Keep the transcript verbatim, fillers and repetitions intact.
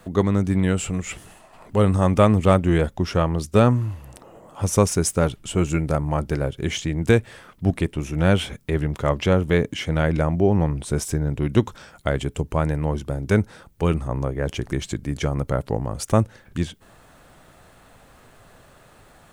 Programını dinliyorsunuz. Barınhan'dan radyoya kuşağımızda Hassas Sesler sözlüğünden maddeler eşliğinde Buket Uzuner, Evrim Kavcar ve Şenay Lamboğlu'nun seslerini duyduk. Ayrıca Tophane Noise Band'in Barınhan'la gerçekleştirdiği canlı performanstan bir